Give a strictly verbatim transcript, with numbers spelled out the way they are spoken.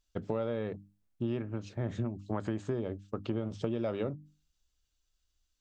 se puede ir, como se dice aquí donde estoy el avión,